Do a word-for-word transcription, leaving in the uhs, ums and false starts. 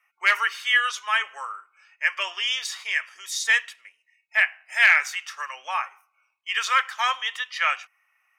Whoever hears my word and believes him who sent me ha- has eternal life. He does not come into judgment,